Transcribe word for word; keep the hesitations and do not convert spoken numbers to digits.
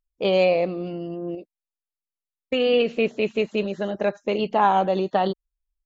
E, sì, sì, sì, sì, sì, mi sono trasferita dall'Italia